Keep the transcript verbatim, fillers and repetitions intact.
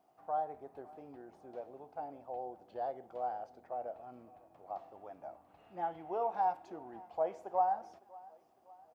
try to get their fingers through that little tiny hole with jagged glass to try to unlock the window. Now you will have to replace the glass.